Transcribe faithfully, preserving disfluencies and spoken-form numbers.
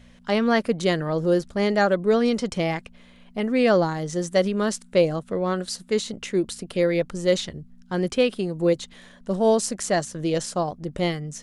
I am like a general who has planned out a brilliant attack and realizes that he must fail for want of sufficient troops to carry a position, on the taking of which the whole success of the assault depends.